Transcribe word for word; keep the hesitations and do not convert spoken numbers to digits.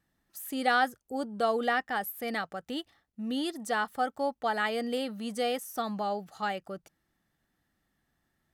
सिराज उद दौलाका सेनापति मिर जाफरको पलायनले विजय सम्भव भएको थियो।